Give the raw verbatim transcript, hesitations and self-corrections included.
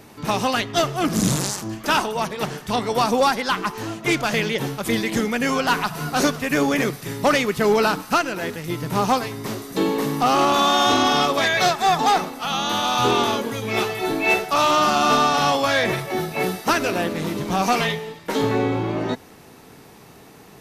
Pahalai, uh, uh, Tahawahila, Tongawahuahila, Ipahilia, I feel the Kumanula, I hope to do with you, only with Chola, Hanalay to hit the Pahalai. Oh, wait, oh, oh, oh, oh, oh, wait, Hanalay to hit the Pahalai.